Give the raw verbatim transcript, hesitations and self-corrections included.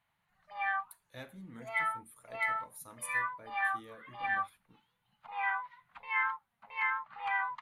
Erwin möchte von Freitag auf Samstag bei Peer übernachten.